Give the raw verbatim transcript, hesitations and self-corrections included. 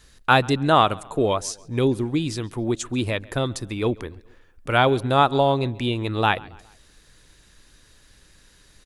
I did not, of course, know the reason for which we had come to the open, but I was not long in being enlightened.